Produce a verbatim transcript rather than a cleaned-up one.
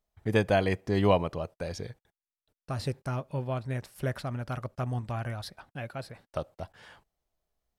Miten tämä liittyy juomatuotteisiin? Tai sitten on vaan niin, että flexaaminen tarkoittaa monta eri asiaa, eikä se. Totta.